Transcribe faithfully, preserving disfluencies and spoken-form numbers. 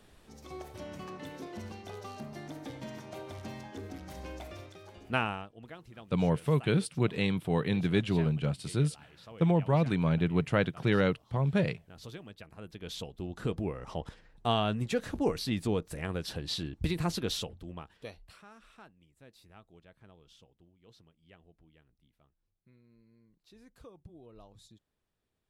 The more focused would aim for individual injustices. The more broadly minded would try to clear out Pompeii.